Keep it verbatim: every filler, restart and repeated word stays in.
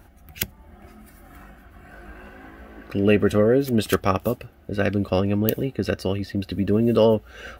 Gleyber Torres, Mister Pop-Up, as I've been calling him lately, because that's all he seems to be doing. It all,